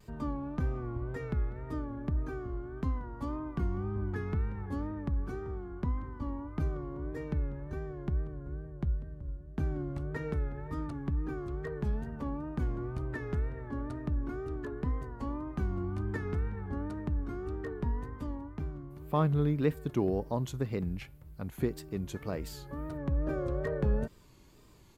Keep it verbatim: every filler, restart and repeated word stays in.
Finally, lift the door onto the hinge and fit into place.